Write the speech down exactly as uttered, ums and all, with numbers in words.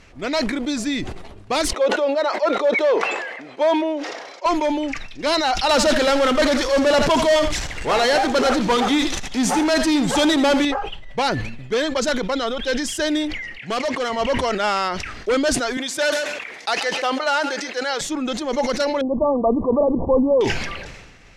Nana gribizi, bas koto ngana ot koto, bomu, ombomu, ngana ala shaka lango na mbagati ombela poko, wala yati patati bongi, istimeti zoni mambi, ban, bening basake bana do tedi seni, maboko na maboko na wemes na UNICEF, ake tambla ande ti tena suru ndoti maboko tango ngota ngbabi ko bela bi polio.